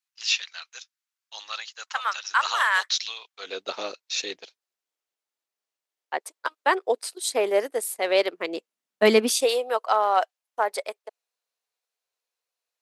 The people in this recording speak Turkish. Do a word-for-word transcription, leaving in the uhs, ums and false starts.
şeylerdir. Onlarınki de tam tamam, tersi ama... daha otlu, böyle daha şeydir. Ben otlu şeyleri de severim. Hani öyle bir şeyim yok. Aa sadece etle